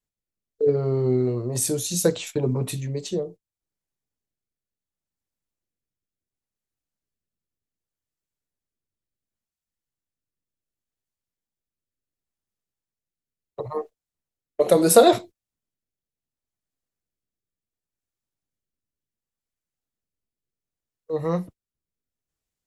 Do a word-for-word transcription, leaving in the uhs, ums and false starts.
Euh, mais c'est aussi ça qui fait la beauté du métier, hein. En termes de salaire? Mhm.